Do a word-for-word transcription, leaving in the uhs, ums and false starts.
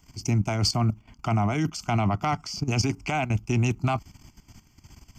Sitten jos on kanava yksi, kanava kaksi ja sitten käännettiin niitä nappeja.